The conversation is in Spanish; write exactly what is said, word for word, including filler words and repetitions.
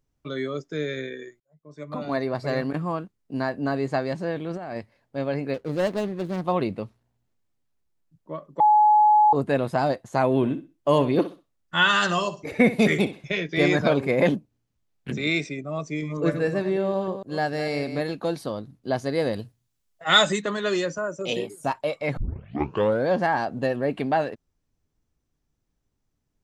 lo dio este, ¿cómo se llama? Como él iba a ser el mejor, na- nadie sabía hacerlo, ¿sabes? Me parece increíble. ¿Usted cuál es mi personaje favorito? ¿Cu- cu- Usted lo sabe, Saúl, obvio. Ah, no. Sí, Qué sí, mejor Saúl. que él. Sí, sí, no, sí, muy bueno. ¿Usted se vio la de Better Call Saul, la serie de él? Ah, sí, también la vi, esa, esa sí. Esa, es, es- o sea, de Breaking Bad.